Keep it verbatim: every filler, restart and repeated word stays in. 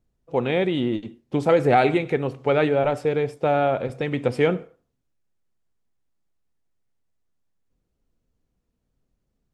poner y tú sabes de alguien que nos pueda ayudar a hacer esta, esta invitación.